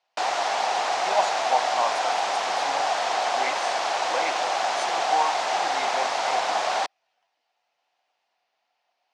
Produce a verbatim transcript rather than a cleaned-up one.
He also formed contacts with Switzerland, Greece, Malaysia, Singapore, Indonesia, and Brunei.